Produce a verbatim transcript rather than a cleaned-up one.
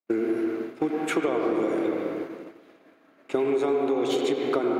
호출하고 가요. 경상도 시집간